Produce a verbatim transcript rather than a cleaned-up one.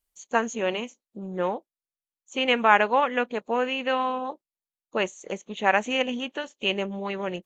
canciones, no. Sin embargo, lo que he podido, pues, escuchar así de lejitos tiene muy bonito.